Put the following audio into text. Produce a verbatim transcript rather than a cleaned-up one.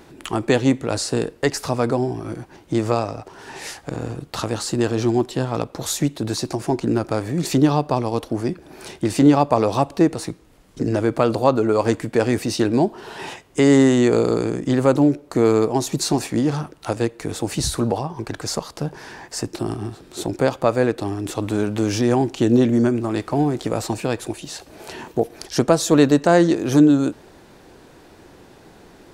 un périple assez extravagant. Il va euh, traverser des régions entières à la poursuite de cet enfant qu'il n'a pas vu. Il finira par le retrouver. Il finira par le rapter parce qu'il n'avait pas le droit de le récupérer officiellement. Et euh, il va donc euh, ensuite s'enfuir avec son fils sous le bras, en quelque sorte. C'est un, son père, Pavel, est un, une sorte de, de géant qui est né lui-même dans les camps et qui va s'enfuir avec son fils. Bon, je passe sur les détails. Je ne...